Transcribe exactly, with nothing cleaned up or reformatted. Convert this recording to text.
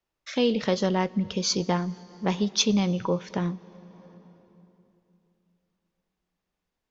خیلی خجالت می‌کشیدم و هیچی نمی‌گفتم.